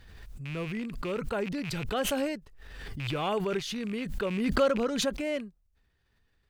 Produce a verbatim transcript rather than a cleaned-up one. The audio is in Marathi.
नवीन कर कायदे झकास आहेत! या वर्षी मी कमी कर भरू शकेन!